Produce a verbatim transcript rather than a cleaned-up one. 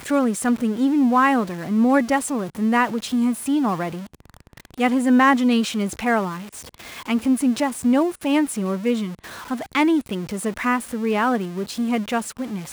surely something even wilder and more desolate than that which he has seen already. Yet his imagination is paralyzed, and can suggest no fancy or vision of anything to surpass the reality which he had just witnessed.